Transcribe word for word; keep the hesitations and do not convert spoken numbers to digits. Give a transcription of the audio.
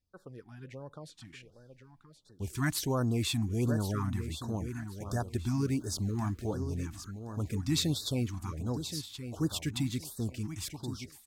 From the Atlanta Journal-Constitution. With threats to our nation waiting around every corner, adaptability is more important than ever. When conditions change without notice, quick strategic thinking is crucial.